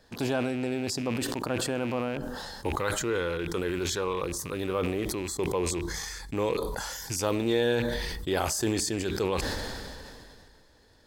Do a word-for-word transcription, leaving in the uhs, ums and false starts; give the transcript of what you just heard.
Protože já nevím, jestli Babiš pokračuje nebo ne. Pokračuje, to nevydržel ani dva dny, tu svou pauzu. No za mě, já si myslím, že to vlastně